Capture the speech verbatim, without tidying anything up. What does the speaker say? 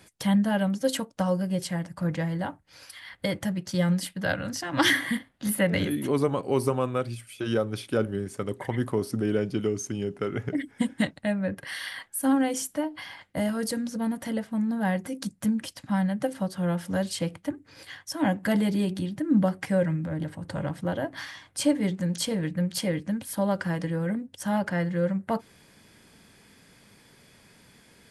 Kendi aramızda çok dalga geçerdik hocayla. E, tabii ki yanlış bir davranış ama lisedeyiz. E, o zaman o zamanlar hiçbir şey yanlış gelmiyor insana. Komik olsun, eğlenceli olsun yeter. Evet. Sonra işte e, hocamız bana telefonunu verdi. Gittim kütüphanede fotoğrafları çektim. Sonra galeriye girdim. Bakıyorum böyle fotoğraflara. Çevirdim, çevirdim, çevirdim. Sola kaydırıyorum, sağa kaydırıyorum. Bak